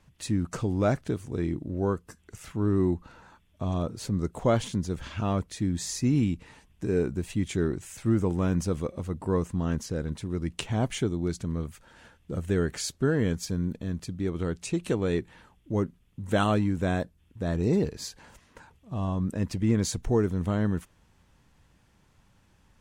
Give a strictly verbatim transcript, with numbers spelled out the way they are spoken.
to collectively work through uh, some of the questions of how to see the the future through the lens of a, of a growth mindset, and to really capture the wisdom of of their experience, and, and to be able to articulate what value that that is, um, and to be in a supportive environment.